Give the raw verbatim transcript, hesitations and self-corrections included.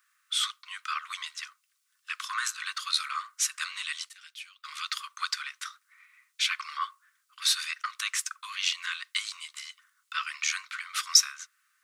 soutenu par Louis Média. La promesse de Lettres Zola, c'est d'amener la littérature dans votre boîte aux lettres. Chaque mois, recevez un texte original et inédit par une jeune plume française.